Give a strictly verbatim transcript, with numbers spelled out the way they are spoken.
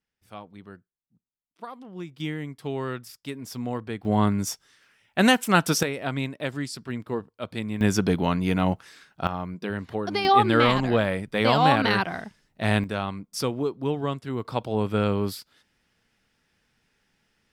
Thought we were probably gearing towards getting some more big ones. And that's not to say, I mean, every Supreme Court opinion is a big one, you know. Um, they're important they in their matter. own way. They, they all, all matter. matter. And um, so we'll, we'll run through a couple of those.